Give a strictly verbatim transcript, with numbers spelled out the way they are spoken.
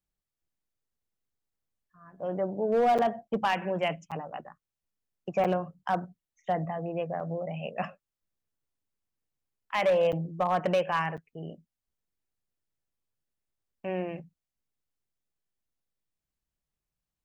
हाँ, तो जब वो वो वाला पार्ट मुझे अच्छा लगा था कि चलो अब श्रद्धा की जगह वो रहेगा। अरे बहुत बेकार थी। हम्म।